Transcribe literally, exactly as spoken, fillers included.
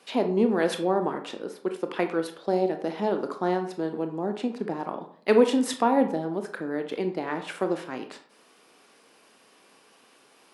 She had numerous war marches, which the pipers played at the head of the clansmen when marching to battle, and which inspired them with courage and dash for the fight.